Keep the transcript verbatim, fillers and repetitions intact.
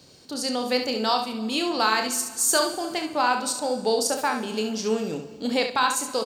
duzentos e noventa e nove mil lares são contemplados com o Bolsa Família em junho, um repasse total